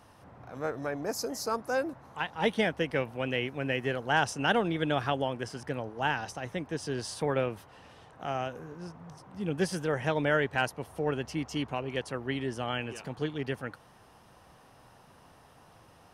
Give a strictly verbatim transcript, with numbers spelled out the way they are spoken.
Am I, am I missing something? I, I can't think of when they when they did it last, and I don't even know how long this is going to last. I think this is sort of, uh, you know, this is their Hail Mary pass before the T T probably gets a redesign. It's yeah. completely different.